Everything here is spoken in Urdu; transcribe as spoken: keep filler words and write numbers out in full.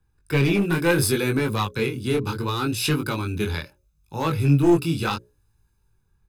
کریم نگر ضلع میں واقع یہ بھگوان شیو کا مندر ہے اور ہندؤوں کی یات